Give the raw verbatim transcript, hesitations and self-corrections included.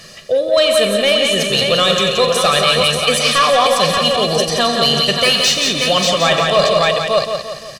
Always amazes me when I do book signings is how often people will tell me that they too want to write a book.